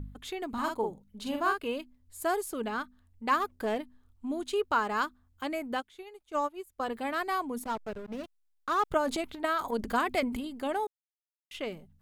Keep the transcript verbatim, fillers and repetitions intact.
દક્ષિણ ભાગો જેવા કે સરસુના, ડાકઘર, મુચીપારા અને દક્ષિણ ચોવીસ પરગણાના મુસાફરોને આ પ્રોજેક્ટના ઉદ્ઘાટનથી ઘણો મળશે.